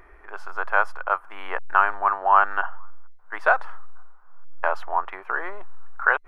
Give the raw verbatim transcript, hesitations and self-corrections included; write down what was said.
This is a test of the nine one one reset. Test one, two, three. Chris.